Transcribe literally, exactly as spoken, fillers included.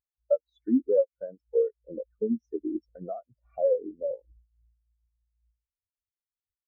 of street rail transport in the Twin Cities are not entirely known.